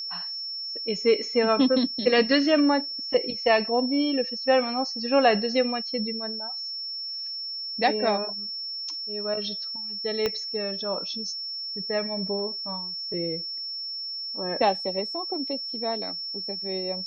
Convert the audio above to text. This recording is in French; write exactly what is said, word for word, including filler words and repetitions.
Ah, c'est- Et c'est c'est un peu, c'est la deuxième moitié, il s'est agrandi, le festival maintenant, c'est toujours la deuxième moitié du mois de mars. Et, euh, D'accord. et ouais, j'ai trop envie d'y aller parce que, genre, juste, c'est tellement beau. Enfin, c'est, ouais. C'est assez récent comme festival, ou ça fait un